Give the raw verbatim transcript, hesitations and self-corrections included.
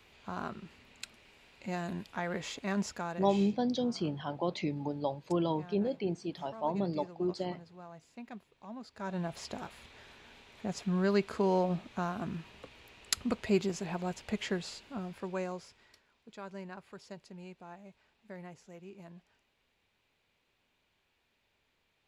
Um, and Irish and Scottish. 我五分鐘前行過屯門龍富路，見到電視台訪問六姑姐。I think I've almost got enough stuff. Got some really cool um, book pages that have lots of pictures uh, for Wales, which oddly enough were sent to me by a very nice lady in